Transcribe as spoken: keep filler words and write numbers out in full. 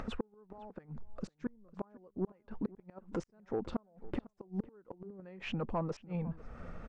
As were revolving, a stream of violet light leaping out of the central tunnel cast a lurid illumination upon the scene.